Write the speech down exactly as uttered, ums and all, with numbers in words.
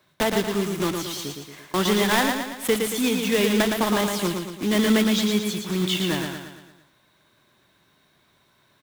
Pas de cause identifiée. En général, celle-ci est due à une malformation, une anomalie génétique ou une tumeur.